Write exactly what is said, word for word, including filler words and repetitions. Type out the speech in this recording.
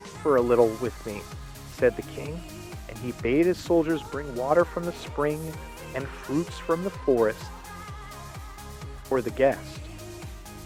for a little with me," said the king, and he bade his soldiers bring water from the spring and fruits from the forest for the guest.